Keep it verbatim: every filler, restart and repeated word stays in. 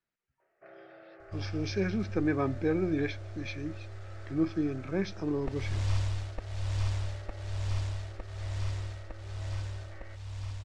Els francesos també van perdre diversos vaixells que no feien res amb l'evacuació.